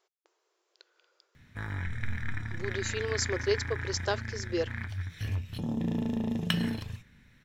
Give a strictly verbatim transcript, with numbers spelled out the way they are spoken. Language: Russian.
буду фильмы смотреть по приставке сбер